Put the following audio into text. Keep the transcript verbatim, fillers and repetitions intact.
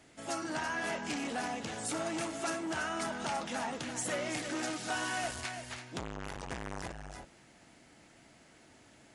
本来依赖，所有烦恼抛开 ，Say goodbye。